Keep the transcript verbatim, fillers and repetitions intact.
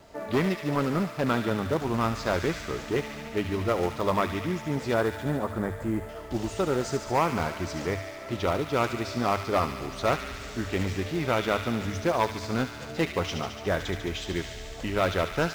Gemlik Limanı'nın hemen yanında bulunan serbest bölge ve yılda ortalama yedi yüz bin ziyaretçinin akın ettiği uluslararası fuar merkeziyle ticari cazibesini artıran Bursa, ülkemizdeki ihracatın yüzde altısını tek başına gerçekleştirir. İhracatta